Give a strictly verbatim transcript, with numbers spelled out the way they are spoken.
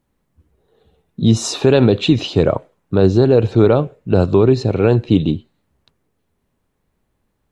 Yessefra mačči d kra, mazal ar tura lehdur-is rran tili.